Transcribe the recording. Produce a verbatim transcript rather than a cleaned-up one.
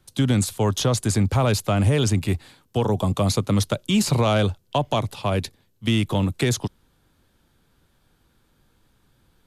Students for Justice in Palestine Helsinki porukan kanssa tämmöistä Israel Apartheid-viikon keskustelua.